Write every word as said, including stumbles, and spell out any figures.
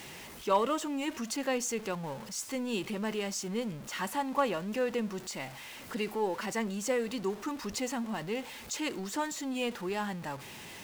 여러 종류의 부채가 있을 경우 스트니 데마리아 씨는 자산과 연결된 부채, 그리고 가장 이자율이 높은 부채 상환을 최우선 순위에 둬야 한다고.